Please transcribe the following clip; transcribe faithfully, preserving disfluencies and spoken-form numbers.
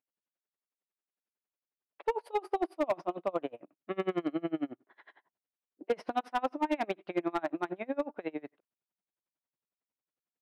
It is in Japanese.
そうそうそうそう、その通り。うんうん。で、そのサウスマイアミっていうのは、ま、ニューヨークで言う